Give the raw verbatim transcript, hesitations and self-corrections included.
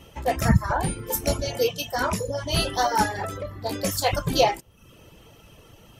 रखा था, इसमें मेरी बेटी का उन्होंने डेंटल चेकअप किया था।